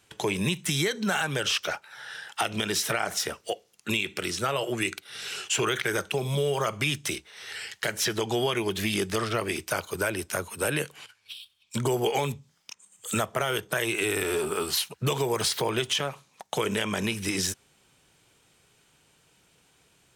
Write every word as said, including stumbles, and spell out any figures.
koji niti jedna američka administracija nije priznala, uvijek su rekli da to mora biti kad se dogovori o dvije države i tako dalje i tako dalje. On napravi taj e, dogovor stoljeća koji nema nigdje iz